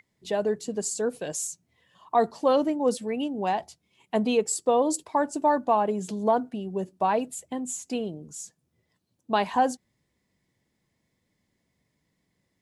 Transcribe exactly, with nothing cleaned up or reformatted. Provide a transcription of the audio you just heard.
each other to the surface. Our clothing was wringing wet, and the exposed parts of our bodies lumpy with bites and stings. My husband